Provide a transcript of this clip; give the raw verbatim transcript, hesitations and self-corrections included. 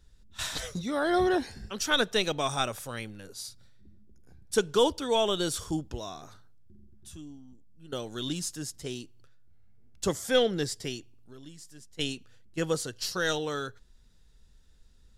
You all right over there? I'm trying to think about how to frame this. To go through all of this hoopla, to, you know, release this tape, to film this tape, release this tape, give us a trailer.